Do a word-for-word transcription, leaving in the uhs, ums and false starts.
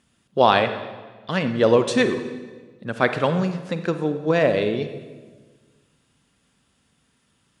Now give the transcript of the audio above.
Why, I am yellow too, and if I could only think of a way...